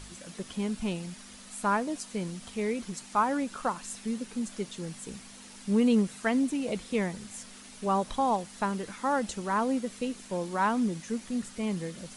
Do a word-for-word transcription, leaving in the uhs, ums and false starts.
of the campaign, Silas Finn carried his fiery cross through the constituency, winning frenzied adherents, while Paul found it hard to rally the faithful round the drooping standard of